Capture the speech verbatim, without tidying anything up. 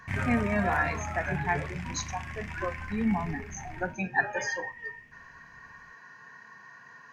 He realized that he had been distracted for a few moments, looking at the sword.